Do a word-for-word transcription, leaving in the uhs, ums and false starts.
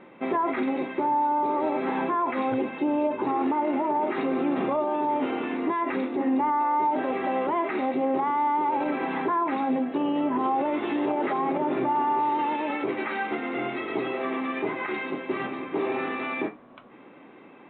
So beautiful, I wanna give all my love to you, boy. Not just tonight, but the rest of your life. I wanna be always here by your side.